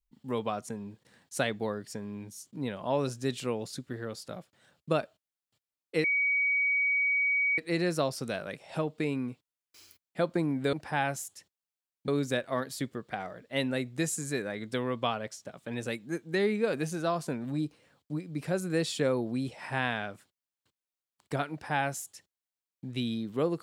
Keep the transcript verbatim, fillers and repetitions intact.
robots and cyborgs and, you know, all this digital superhero stuff. But it it is also that, like, helping helping them past those that aren't super powered. And, like, this is it, like, the robotic stuff. And it's like, th- there you go. This is awesome. We we because of this show, we have gotten past the roller